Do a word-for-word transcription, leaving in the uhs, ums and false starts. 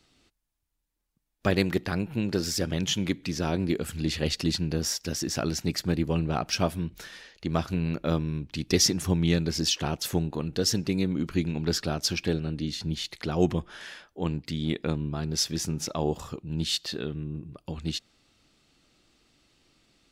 bei dem Gedanken, dass es ja Menschen gibt, die sagen, die Öffentlich-Rechtlichen, das, das ist alles nichts mehr, die wollen wir abschaffen, die machen, ähm, die desinformieren, das ist Staatsfunk und das sind Dinge im Übrigen, um das klarzustellen, an die ich nicht glaube und die ähm, meines Wissens auch nicht, ähm, auch nicht